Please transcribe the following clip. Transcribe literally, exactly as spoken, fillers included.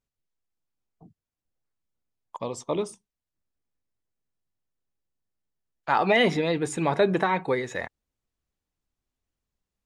خالص خالص. آه ماشي ماشي، بس المعطيات بتاعك كويسه يعني.